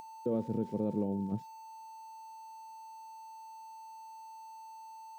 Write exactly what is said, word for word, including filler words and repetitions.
te va a hacer recordarlo aún más.